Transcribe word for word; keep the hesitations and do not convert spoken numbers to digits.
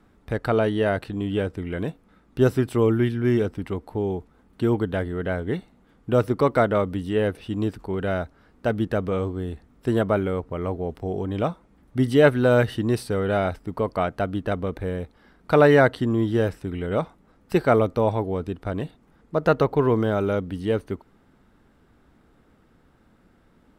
페칼라야 키뉴야 둘라네 비아스트로 루이루이 아투토코 기오게다기오다게 더스코카도 비지에프 히니스코다 타비타버웨 세냐발로 폴로고 포오니라 비지에프 라 히니스오다 스코카 타비타버페 칼라야 키뉴야 둘라 티칼로토 호고디 파네 바타토코로메 알라 비지에프